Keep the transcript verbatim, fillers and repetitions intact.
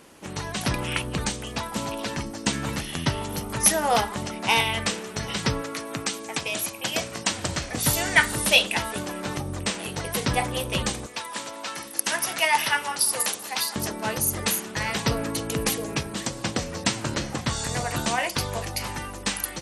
So, um, that's basically it. I'm assuming that's a thing, I think. It's definitely a thing. Once I get a hang of some questions and voices, I'm going to do some, I don't know what to call it, but